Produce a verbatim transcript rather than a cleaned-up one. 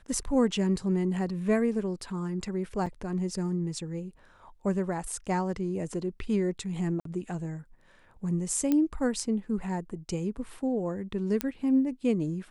This poor gentleman had very little time to reflect on his own misery, or the rascality as it appeared to him of the other, when the same person who had the day before delivered him the guinea